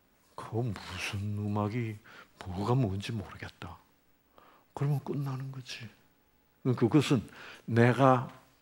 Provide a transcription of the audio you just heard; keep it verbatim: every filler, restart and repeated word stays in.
그 무슨 음악이 뭐가 뭔지 모르겠다. 그러면 끝나는 거지. 그것은 내가